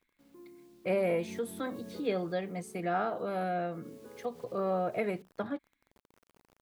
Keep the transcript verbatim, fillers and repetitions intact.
Eee, şu son iki yıldır mesela, emm, çok, eee, evet, daha